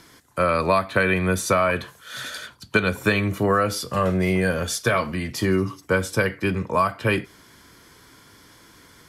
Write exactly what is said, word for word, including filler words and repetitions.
uh, Loctiting this side. It's been a thing for us on the uh, Stout V two. Bestech didn't Loctite.